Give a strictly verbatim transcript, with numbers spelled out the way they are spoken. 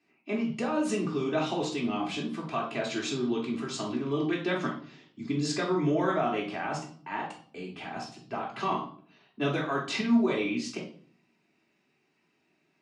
And it does include a hosting option for podcasters who are looking for something a little bit different. You can discover more about Acast at acast dot com. Now, there are two ways to